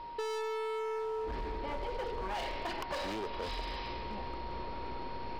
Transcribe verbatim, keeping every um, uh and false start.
Yeah, this is great. Beautiful.